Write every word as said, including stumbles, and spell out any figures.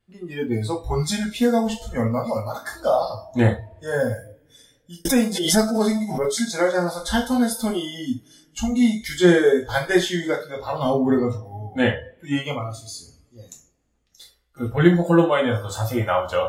일에 대해서 본질을 피해가고 싶은 열망이 얼마나 큰가. 네. 예. 이때 이제 이 사건가 생기고 며칠 지나지 않아서 찰턴 헤스턴이 총기 규제 반대 시위 같은 데 바로 나오고 그래가지고. 네. 또 얘기가 많았었어요. 예. 그 볼링 포 콜럼바인에서도 자세히 나오죠.